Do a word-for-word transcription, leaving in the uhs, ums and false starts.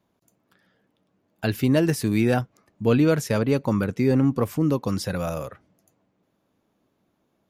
Al final de su vida, Bolívar se habría convertido en un profundo conservador.